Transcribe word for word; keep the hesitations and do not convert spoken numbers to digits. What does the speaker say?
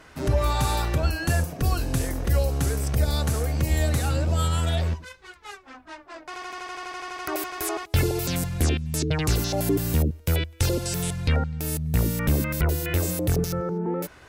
Con le bolle che ho pescato ieri al mare.